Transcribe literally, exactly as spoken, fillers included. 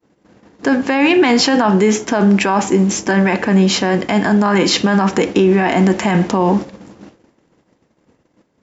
The very mention of this term draws instant recognition and acknowledgement of the area and the temple.